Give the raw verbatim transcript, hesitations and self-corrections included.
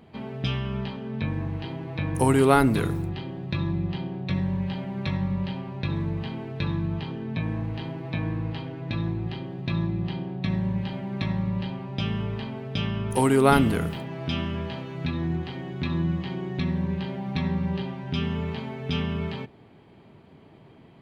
Oleander, Oleander,